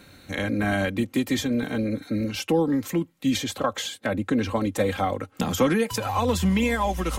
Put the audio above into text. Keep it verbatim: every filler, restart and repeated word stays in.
En uh, dit, dit is een, een, een stormvloed die ze straks, ja, die kunnen ze gewoon niet tegenhouden. Nou, zo direct alles meer over de